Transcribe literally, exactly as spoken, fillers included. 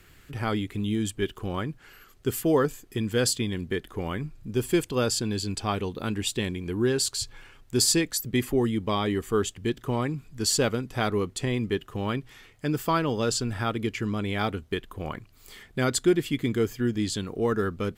how you can use Bitcoin. The fourth, investing in Bitcoin. The fifth lesson is entitled Understanding the Risks. The sixth, before you buy your first Bitcoin. The seventh, how to obtain Bitcoin. And the final lesson, how to get your money out of Bitcoin. Now, it's good if you can go through these in order, but